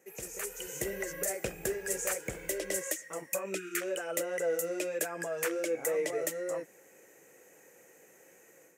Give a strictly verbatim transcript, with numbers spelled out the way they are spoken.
Business back to business, back to business. I'm from the hood, I love the hood, I'm a hood baby. I'm